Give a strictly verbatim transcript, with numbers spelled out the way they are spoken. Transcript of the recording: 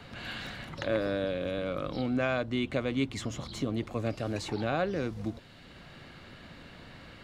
Euh, on a des cavaliers qui sont sortis en épreuve internationale, beaucoup.